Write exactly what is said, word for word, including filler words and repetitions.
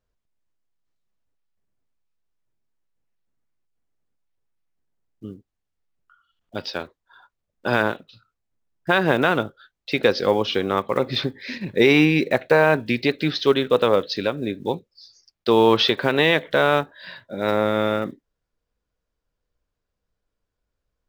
হুম, আচ্ছা। হ্যাঁ, হ্যাঁ, হ্যাঁ, না, না। ঠিক আছে, অবশ্যই না করার কিছু। এই একটা ডিটেকটিভ স্টোরির কথা ভাবছিলাম লিখবো। তো সেখানে একটা আহ